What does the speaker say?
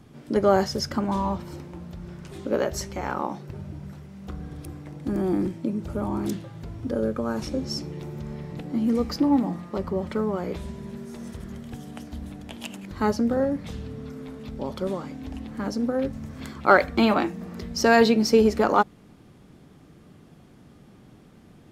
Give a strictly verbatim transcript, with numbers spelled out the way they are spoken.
the glasses come off. Look at that scowl. And then you can put on the other glasses and he looks normal, like Walter White. Heisenberg? Walter White. Heisenberg? Alright, anyway. So as you can see, he's got lots